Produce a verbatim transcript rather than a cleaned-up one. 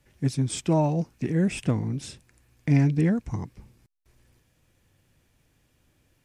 is install the air stones and the air pump.